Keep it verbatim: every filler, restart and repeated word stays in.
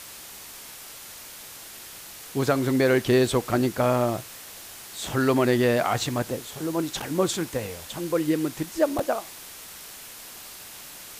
우상숭배를 계속하니까 솔로몬에게 아심하되, 솔로몬이 젊었을 때예요. 천벌 예문 드리자마자